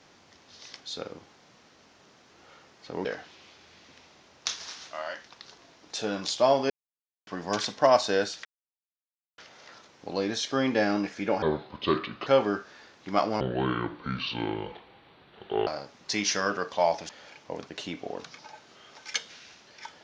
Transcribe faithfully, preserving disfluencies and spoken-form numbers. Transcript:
So, so we're there. Alright. To install this, reverse the process. We'll lay the screen down. If you don't have a protected cover, you might want to lay a piece of uh, t-shirt or cloth over the keyboard.